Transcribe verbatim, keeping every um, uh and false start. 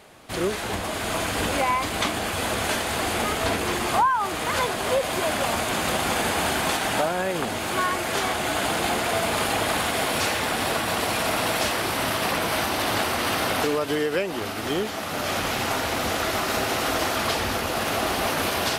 True? Yeah. Oh, teraz widzę go. Fajnie. Tu ładuje węgiel, widzisz?